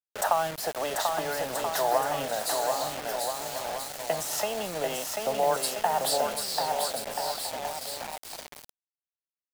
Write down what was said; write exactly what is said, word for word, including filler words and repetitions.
Times that we experience dryness and seemingly the Lord's absence.